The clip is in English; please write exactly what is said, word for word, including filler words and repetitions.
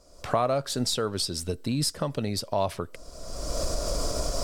products and services that these companies offer.